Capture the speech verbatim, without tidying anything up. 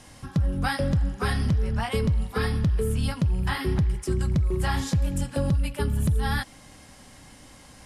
Run, run, run, everybody move, run. Let me see you move, and rock it to the groove. Shake it to the moon becomes the sun.